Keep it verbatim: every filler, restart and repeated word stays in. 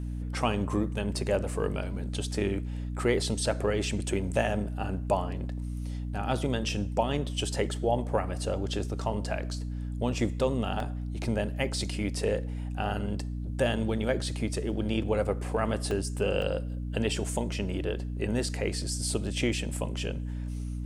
try and group them together for a moment, just to create some separation between them and bind. Now, as we mentioned, bind just takes one parameter, which is the context. Once you've done that, you can then execute it, and then when you execute it, it would need whatever parameters the initial function needed. In this case, it's the substitution function.